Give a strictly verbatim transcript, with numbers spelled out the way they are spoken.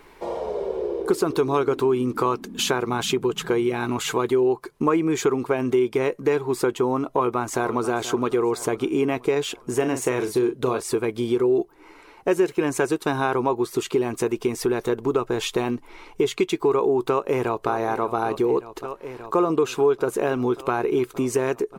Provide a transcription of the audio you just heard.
Köszöntöm hallgatóinkat, Sármási Bocskai János vagyok. Mai műsorunk vendége Derhusa John, albán származású magyarországi énekes, zeneszerző, dalszövegíró. ezerkilencszázötvenhárom. augusztus kilencedikén született Budapesten, és kicsikora óta erre a pályára vágyott. Kalandos volt az elmúlt pár évtized,